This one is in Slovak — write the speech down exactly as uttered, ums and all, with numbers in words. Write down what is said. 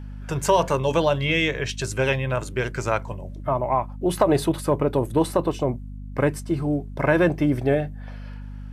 Ten celá tá novela nie je ešte zverejnená v zbierke zákonov. Áno, a ústavný súd chcel preto v dostatočnom predstihu preventívne